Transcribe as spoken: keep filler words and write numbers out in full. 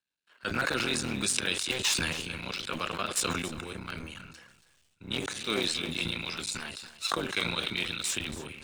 Однако жизнь быстротечна и может оборваться в любой момент. Никто из людей не может знать, сколько ему отмерено судьбой.